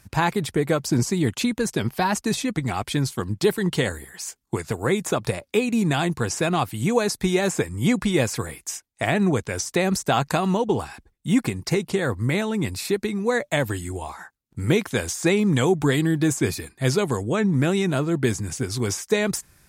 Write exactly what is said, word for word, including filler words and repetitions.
Package pickups and see your cheapest and fastest shipping options from different carriers. With rates up to eighty-nine percent off U S P S and U P S rates. And with the Stamps dot com mobile app, you can take care of mailing and shipping wherever you are. Make the same no-brainer decision as over one million other businesses with Stamps.